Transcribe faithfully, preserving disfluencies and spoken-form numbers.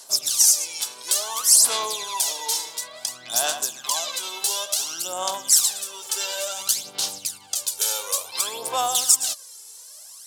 to see your soul, and then wonder what belongs to them. There are robots